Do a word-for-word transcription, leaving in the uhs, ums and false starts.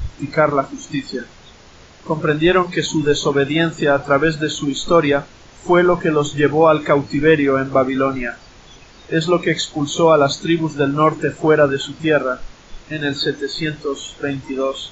justificar la justicia. Comprendieron que su desobediencia a través de su historia fue lo que los llevó al cautiverio en Babilonia. Es lo que expulsó a las tribus del norte fuera de su tierra en el setecientos veintidós.